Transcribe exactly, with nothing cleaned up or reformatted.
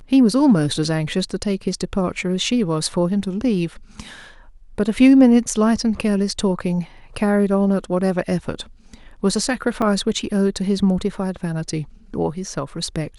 He was almost as anxious to take his departure as she was for him to leave. But a few minutes' light and careless talking, carried on at whatever effort, was a sacrifice which he owed to his mortified vanity, or his self-respect.